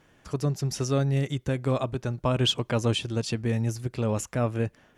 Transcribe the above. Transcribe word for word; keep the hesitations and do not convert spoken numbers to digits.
w nadchodzącym sezonie i tego, aby ten Paryż okazał się dla ciebie niezwykle łaskawy.